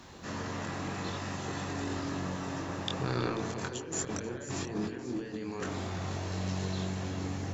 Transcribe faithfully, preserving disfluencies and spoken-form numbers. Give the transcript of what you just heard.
покажи фотографии дрю бэрримор